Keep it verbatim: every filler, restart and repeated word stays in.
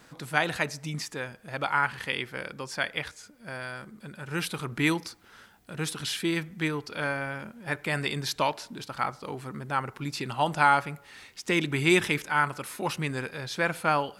De veiligheidsdiensten hebben aangegeven dat zij echt uh, een, een rustiger beeld, een rustiger sfeerbeeld uh, herkenden in de stad. Dus dan gaat het over met name de politie en de handhaving. Stedelijk beheer geeft aan dat er fors minder uh, zwerfvuil